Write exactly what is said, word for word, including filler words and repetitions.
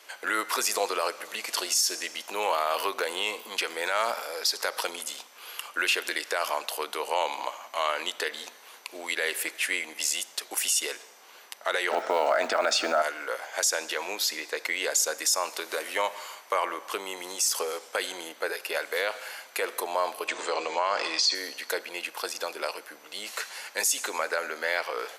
Le président de la République, Idriss Déby Itno, a regagné N'Djamena cet après-midi. Le chef de l'État rentre de Rome en Italie où il a effectué une visite officielle. À l'aéroport international Hassan Diamous, il est accueilli à sa descente d'avion par le Premier ministre Payimi Padaké Albert, quelques membres du gouvernement et ceux du cabinet du président de la République, ainsi que Madame le maire